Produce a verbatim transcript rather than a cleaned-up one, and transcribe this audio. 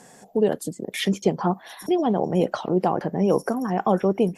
忽略了自己的身体健康。另外呢，我们也考虑到可能有刚来澳洲定